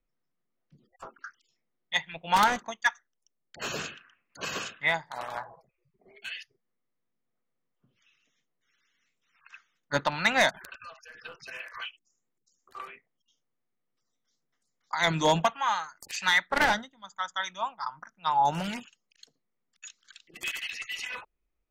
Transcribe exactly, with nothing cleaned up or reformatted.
Eh, mau kemana, kocak? Ya, Allah. Gak temennya nggak ya? A M dua puluh empat mah sniper ya, hanya cuma sekali-sekali doang, kampret, nggak ngomong nih.